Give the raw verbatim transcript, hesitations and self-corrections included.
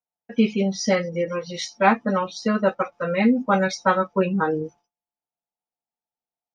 petit incendi registrat en el seu departament quan estava cuinant.